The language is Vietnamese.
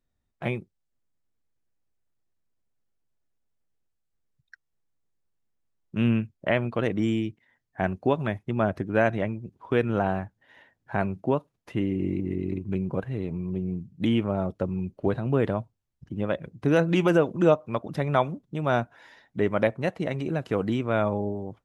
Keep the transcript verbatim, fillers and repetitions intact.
anh ừ, em có thể đi Hàn Quốc này, nhưng mà thực ra thì anh khuyên là Hàn Quốc thì mình có thể mình đi vào tầm cuối tháng mười đâu, thì như vậy thực ra đi bây giờ cũng được, nó cũng tránh nóng, nhưng mà để mà đẹp nhất thì anh nghĩ là kiểu đi vào